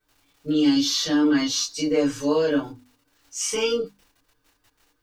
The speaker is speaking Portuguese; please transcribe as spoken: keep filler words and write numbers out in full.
Minhas chamas te devoram sem